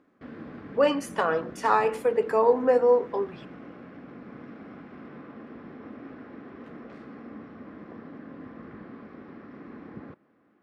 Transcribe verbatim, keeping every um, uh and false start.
Weinstein tied for the gold medal on his